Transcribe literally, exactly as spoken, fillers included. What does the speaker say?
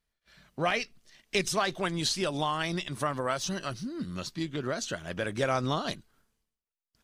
right? It's like when you see a line in front of a restaurant, like, hmm, must be a good restaurant. I better get online.